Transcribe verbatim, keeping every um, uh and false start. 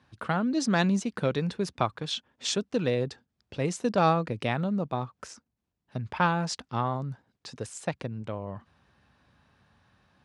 He crammed as many as he could into his pocket, shut the lid, placed the dog again on the box, and passed on to the second door.